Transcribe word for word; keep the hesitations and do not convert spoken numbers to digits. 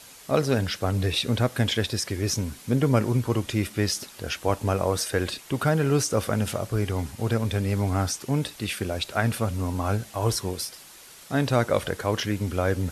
Also entspann dich und hab kein schlechtes Gewissen, wenn du mal unproduktiv bist, der Sport mal ausfällt, du keine Lust auf eine Verabredung oder Unternehmung hast und dich vielleicht einfach nur mal ausruhst. Einen Tag auf der Couch liegen bleiben